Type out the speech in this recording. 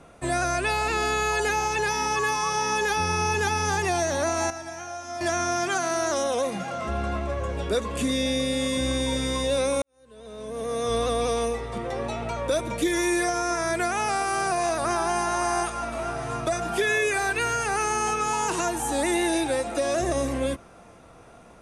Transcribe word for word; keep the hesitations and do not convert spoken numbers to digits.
ببكي أنا ببكي أنا ببكي أنا وحزين الدهر